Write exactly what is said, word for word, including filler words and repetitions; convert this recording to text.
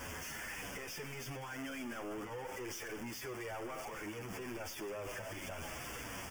Ese mismo año inauguró el servicio de agua corriente en la ciudad capital.